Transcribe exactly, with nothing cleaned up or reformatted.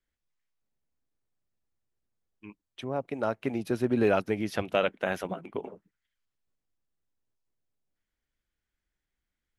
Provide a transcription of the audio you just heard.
चूहा आपकी नाक के नीचे से भी ले जाने की क्षमता रखता है सामान को।